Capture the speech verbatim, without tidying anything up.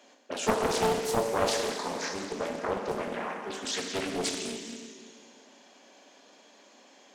La sua presenza può essere conosciuta da impronte bagnate su sentieri boschivi.